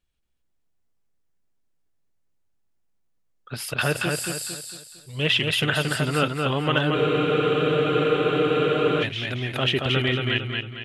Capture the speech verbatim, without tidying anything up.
بس حاسس ماشي، بس انا حاسس ان انا طالما انا ده ما ينفعش يتعمل